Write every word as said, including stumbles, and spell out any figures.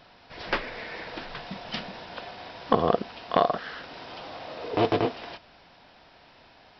On, off.